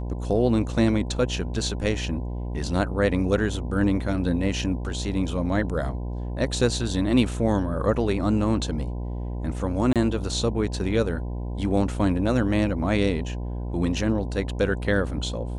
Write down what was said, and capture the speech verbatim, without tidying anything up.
The cold and clammy touch of dissipation is not writing letters of burning condemnation proceedings on my brow. Excesses in any form are utterly unknown to me, and from one end of the subway to the other, you won't find another man at my age who in general takes better care of himself.